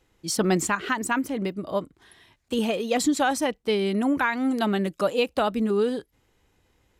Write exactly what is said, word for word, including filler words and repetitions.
som man har en samtale med dem om. Det her, jeg synes også, at øh, nogle gange, når man går ægte op i noget,